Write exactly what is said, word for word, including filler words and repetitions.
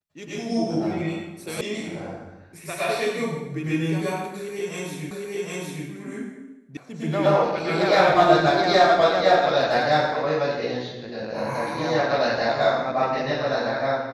Et pour vous, sachez que Bénéga est un surplus. Non, il n'y a pas de Dakar, il n'y a pas de Dakar, comment il va dire? Il n'y a pas de Dakar, il n'y a pas de Dakar.